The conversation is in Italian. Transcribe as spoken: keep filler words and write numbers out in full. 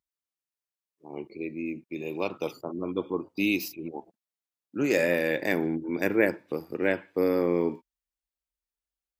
No, incredibile, guarda, sta andando fortissimo. Lui è, è un è rap, rap,